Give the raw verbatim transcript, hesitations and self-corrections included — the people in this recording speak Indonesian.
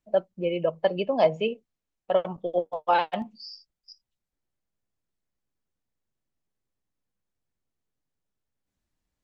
tetap jadi dokter gitu nggak sih perempuan?